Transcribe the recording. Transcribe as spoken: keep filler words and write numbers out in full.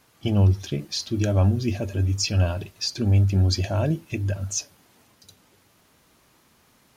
Inoltre studiava musica tradizionale, strumenti musicali e danza.